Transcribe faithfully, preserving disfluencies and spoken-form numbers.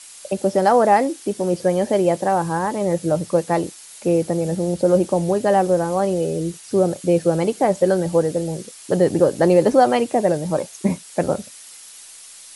En cuestión laboral, tipo mi sueño sería trabajar en el zoológico de Cali, que también es un zoológico muy galardonado a nivel Sudam de Sudamérica, es de los mejores del mundo. Digo, a nivel de Sudamérica es de los mejores, perdón.